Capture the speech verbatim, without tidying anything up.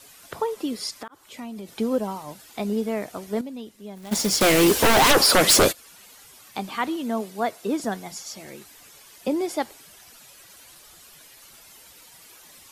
point do you stop trying to do it all and either eliminate the unnecessary or outsource it? And how do you know what is unnecessary? In this episode,